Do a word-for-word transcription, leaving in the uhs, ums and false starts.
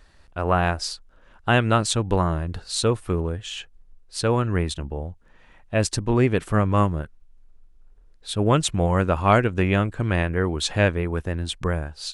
Alas, I am not so blind, so foolish, so unreasonable, as to believe it for a moment. So once more the heart of the young commander was heavy within his breast.